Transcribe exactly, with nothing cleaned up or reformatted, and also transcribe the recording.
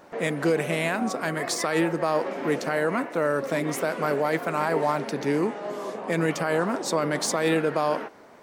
in good hands. I'm excited about retirement. There are things that my wife and I want to do in retirement, so I'm excited about